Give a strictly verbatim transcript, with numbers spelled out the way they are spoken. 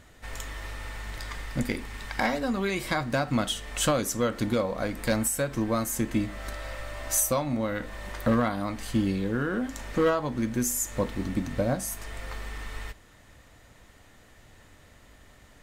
Okay, I don't really have that much choice where to go. I can settle one city somewhere around here. Probably this spot would be the best.